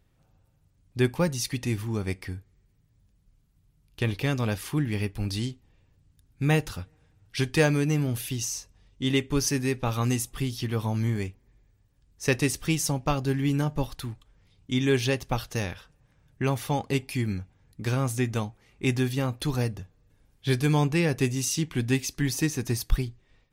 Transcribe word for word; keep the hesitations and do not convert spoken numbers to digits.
De quoi discutez-vous avec eux ? Quelqu'un dans la foule lui répondit : Maître, je t'ai amené mon fils, il est possédé par un esprit qui le rend muet. Cet esprit s'empare de lui n'importe où, il le jette par terre. L'enfant écume, grince des dents et devient tout raide. J'ai demandé à tes disciples d'expulser cet esprit,